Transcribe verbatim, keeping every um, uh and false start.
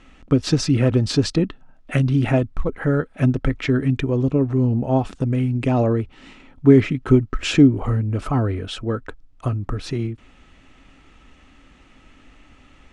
But Sissy had insisted, and he had put her and the picture into a little room off the main gallery, where she could pursue her nefarious work unperceived.